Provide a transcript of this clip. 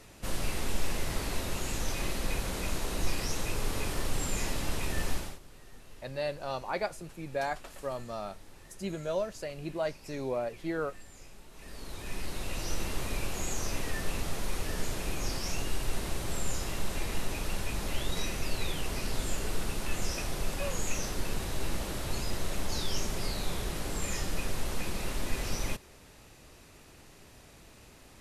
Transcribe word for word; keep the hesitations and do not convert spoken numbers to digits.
And then um, I got some feedback from uh, Stephen Miller saying he'd like to uh, hear